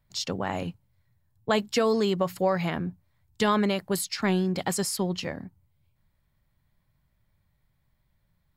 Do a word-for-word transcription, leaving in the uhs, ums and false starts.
away. Like Jolie before him, Dominic was trained as a soldier.